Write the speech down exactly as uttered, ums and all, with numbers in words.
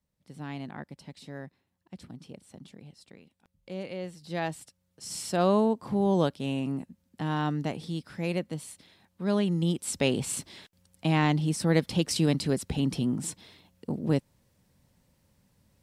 design and architecture, a twentieth century history. It is just so cool looking um, that he created this really neat space, and he sort of takes you into his paintings with